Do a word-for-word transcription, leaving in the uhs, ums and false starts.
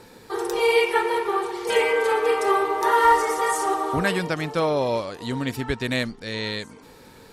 Un ayuntamiento y un municipio tiene... Eh,